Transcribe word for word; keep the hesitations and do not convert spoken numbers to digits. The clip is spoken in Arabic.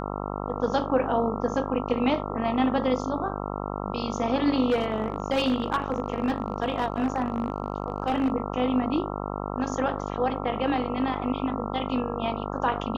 التذكر او تذكر الكلمات، لان انا بدرس لغه بيسهل لي ازاي احفظ الكلمات بطريقه مثلا تفكرني بالكلمه دي، في نفس الوقت في حوار الترجمه، لان انا ان احنا بنترجم يعني قطع كبيره